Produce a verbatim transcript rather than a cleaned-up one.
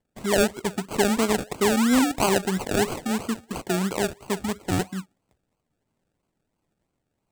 vielleicht effizientere Prämien, allerdings ausschließlich bestehend aus Prognosen.